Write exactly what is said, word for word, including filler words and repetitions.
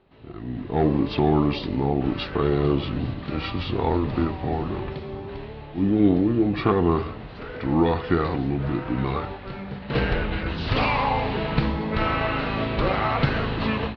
And all its artists and all its fans, and it's just an honor to be a part of it. We're gonna, we're gonna try to, to rock out a little bit tonight.